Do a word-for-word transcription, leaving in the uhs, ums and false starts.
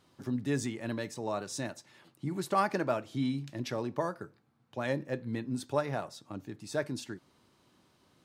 from Dizzy, and it makes a lot of sense. He was talking about he and Charlie Parker playing at Minton's Playhouse on fifty-second Street.